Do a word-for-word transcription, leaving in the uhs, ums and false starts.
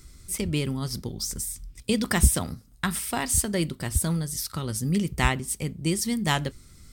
receberam as bolsas. Educação. A farsa da educação nas escolas militares é desvendada